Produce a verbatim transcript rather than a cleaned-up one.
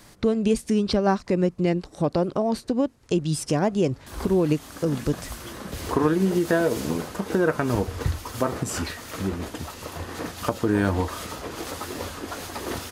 Тон бес тыынчалақ көмөтінен хотон оңыстыбыт, эбискеға ден кролик ылбыт. Кролик дейді қапыдыр қана ол, бартын сир. Қапыдыр ағы.